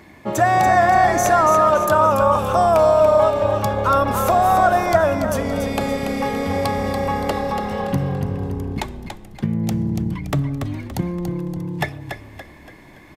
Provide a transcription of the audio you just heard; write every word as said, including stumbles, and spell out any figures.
Days are dark, I'm falling empty.